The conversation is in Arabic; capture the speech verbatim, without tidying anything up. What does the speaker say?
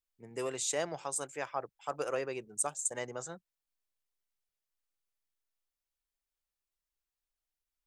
من دول الشام وحصل فيها حرب حرب قريبة جدا، صح؟ السنة دي مثلا.